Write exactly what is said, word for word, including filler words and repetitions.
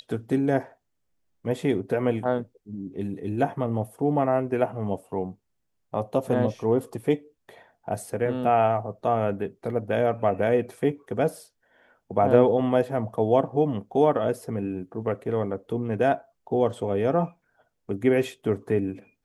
تورتيلا. ماشي. وتعمل حلو. ال- اللحمة المفرومة. أنا عندي لحمة مفرومة. حطها في ماشي. الميكروويف تفك على السريع مم. بتاعها. حطها د- تلات دقايق أربع دقايق تفك بس. وبعدها حلو. أقوم ماشي مكورهم كور. أقسم الربع كيلو ولا التمن ده كور صغيرة. وتجيب عيش التورتيل.